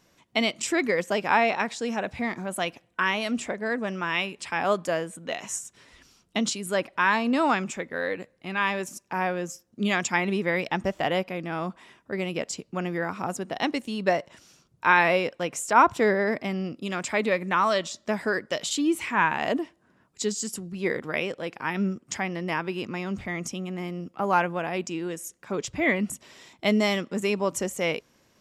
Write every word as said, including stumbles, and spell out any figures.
And it triggers, like I actually had a parent who was like, I am triggered when my child does this. And she's like, I know I'm triggered. And I was, I was, you know, trying to be very empathetic. I know we're going to get to one of your ahas with the empathy, but I like stopped her and, you know, tried to acknowledge the hurt that she's had, which is just weird, right? Like I'm trying to navigate my own parenting. And then a lot of what I do is coach parents, and then was able to say,